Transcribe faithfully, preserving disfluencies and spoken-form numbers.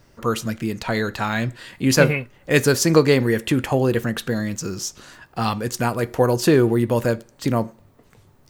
person like the entire time. You just have mm-hmm. it's a single game where you have two totally different experiences. Um, it's not like Portal two where you both have, you know,